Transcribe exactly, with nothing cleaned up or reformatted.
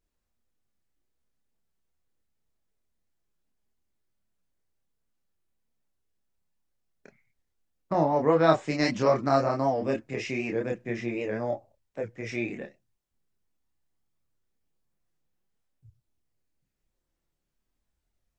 No, proprio a fine giornata no, per piacere, per piacere, no, per piacere.